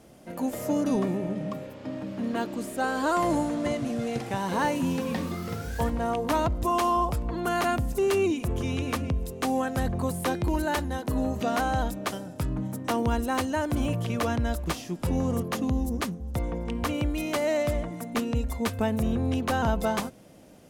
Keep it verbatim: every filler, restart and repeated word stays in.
Kufuru na kusahau umeniweka hai. Ona wapo marafiki wanakosa kula na kuvaa, hawalalamiki wanakushukuru tu. Mimi eh, nilikupa nini baba?